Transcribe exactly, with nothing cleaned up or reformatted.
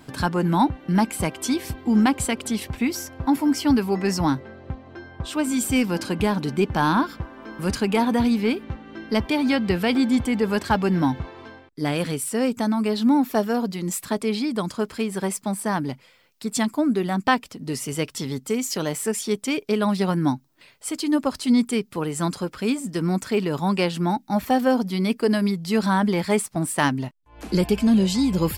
Votre abonnement Max Actif ou Max Actif Plus en fonction de vos besoins. Choisissez votre gare de départ, votre gare d'arrivée, la période de validité de votre abonnement. La R S E est un engagement en faveur d'une stratégie d'entreprise responsable qui tient compte de l'impact de ses activités sur la société et l'environnement. C'est une opportunité pour les entreprises de montrer leur engagement en faveur d'une économie durable et responsable. La technologie hydrophonique